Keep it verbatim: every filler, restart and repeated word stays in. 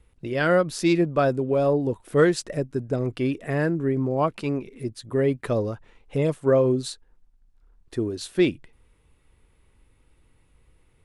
The Arab seated by the well looked first at the donkey, and, remarking its gray color, half rose to his feet.